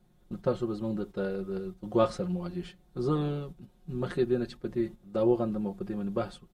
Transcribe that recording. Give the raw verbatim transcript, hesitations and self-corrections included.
تاسو به زموږ د ګواښ سره مواجه شئ. زه مخکې دې نه چې په دې دعوه غندم او په دې باندې بحث